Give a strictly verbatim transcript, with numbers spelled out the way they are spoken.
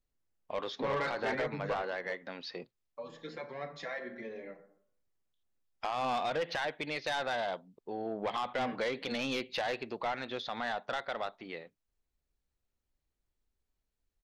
और उसको थोड़ा रखा जाएगा, खाने के मजा आ बाद जाएगा एकदम से। और उसके साथ वहाँ चाय भी पिया जाएगा। हाँ, अरे चाय पीने से याद आया, वो वहां पे आप हम्म। गए कि नहीं, एक चाय की दुकान है जो समय यात्रा करवाती है।